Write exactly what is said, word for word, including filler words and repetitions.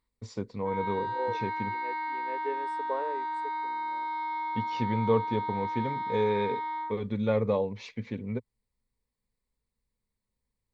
Set'in oynadığı oyun. O Şey film. IM IMDb'si bayağı yüksek bunun ya. iki bin dört yapımı film. Ee, ödüller de almış bir filmdi.